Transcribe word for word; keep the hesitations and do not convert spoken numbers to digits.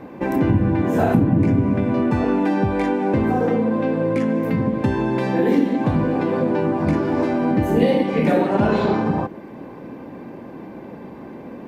Ini tiga matahari.